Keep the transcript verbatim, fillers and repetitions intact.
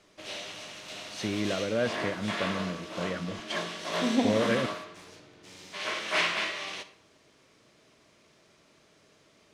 Sí, la verdad es que a mí también me gustaría mucho poder